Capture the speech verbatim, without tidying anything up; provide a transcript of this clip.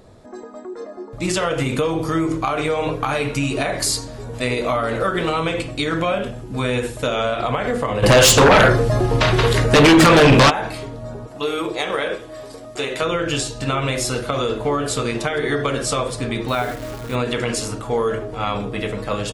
These are the Go Groove Audiome I D X. They are an ergonomic earbud with uh, a microphone attached to the wire. They do come in black, blue, and red. The color just denominates the color of the cord, so the entire earbud itself is going to be black. The only difference is the cord um, will be different colors.